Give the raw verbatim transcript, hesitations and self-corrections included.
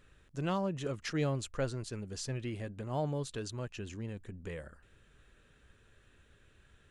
The knowledge of Trion's presence in the vicinity had been almost as much as Rena could bear.